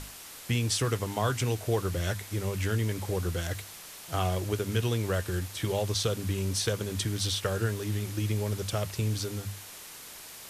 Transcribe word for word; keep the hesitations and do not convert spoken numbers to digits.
being sort of a marginal quarterback, you know, a journeyman quarterback, uh, with a middling record, to all of a sudden being seven and two as a starter and leading leading one of the top teams in the